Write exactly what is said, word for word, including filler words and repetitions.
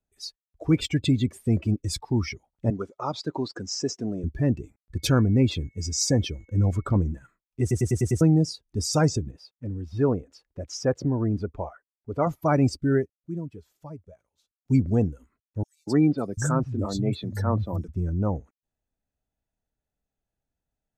Quick strategic thinking is crucial, and with obstacles consistently impending, determination is essential in overcoming them. It's willingness, decisiveness, and resilience that sets Marines apart. With our fighting spirit, we don't just fight battles, we win them. Marines are the constant our nation counts on to the unknown.